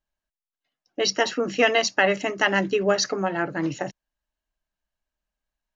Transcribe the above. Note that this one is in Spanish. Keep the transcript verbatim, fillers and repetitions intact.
Estas funciones parecen tan antiguas como la organización.